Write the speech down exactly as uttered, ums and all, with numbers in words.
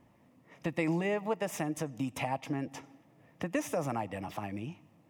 that they live with a sense of detachment, that this doesn't identify me.